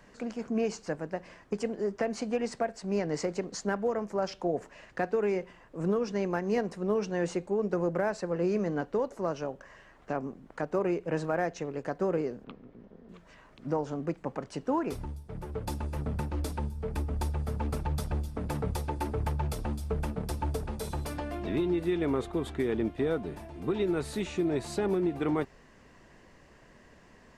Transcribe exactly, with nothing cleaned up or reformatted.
Нескольких месяцев. Это, этим, там сидели спортсмены с этим с набором флажков, которые в нужный момент, в нужную секунду выбрасывали именно тот флажок, там, который разворачивали, который должен быть по партитуре. Две недели Московской Олимпиады были насыщены самыми драматичными.